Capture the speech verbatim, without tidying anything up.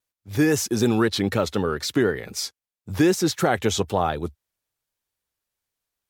This is enriching customer experience. This is Tractor Supply with